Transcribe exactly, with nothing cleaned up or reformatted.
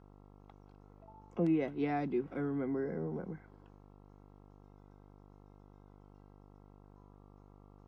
Oh yeah, yeah, I do. I remember, I remember.